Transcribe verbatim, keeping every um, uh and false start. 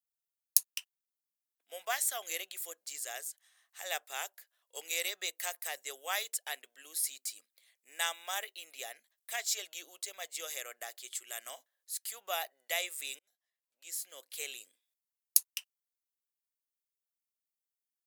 Mombasa ong'ere gi Fort Jesus, Hala Park ong'ere be kaka The White and Blue City, nam mar Indian kaachiel gi ute ma ji ohero dak e chulano, scuba diving gi snorkeling.